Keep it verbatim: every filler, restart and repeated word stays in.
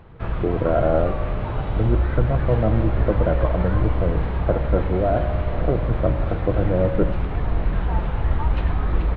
które nie przynoszą nam nic dobrego, one nie są per se złe, są tylko stworzenia zyski.